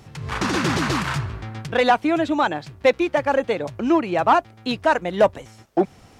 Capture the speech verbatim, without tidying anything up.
Relaciones humanas, Pepita Carretero, Nuria Abad y Carmen López.